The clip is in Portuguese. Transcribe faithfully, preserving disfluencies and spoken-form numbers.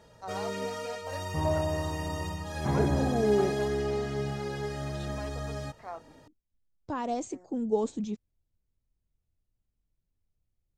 Parece com gosto de